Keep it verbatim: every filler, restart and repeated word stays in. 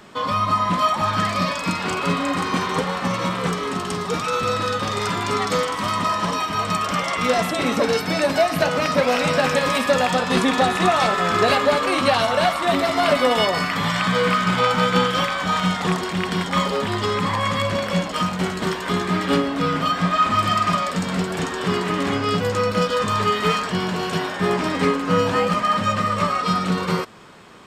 Y así se despiden de esta gente bonita que ha visto la participación de la cuadrilla Horacio Camargo.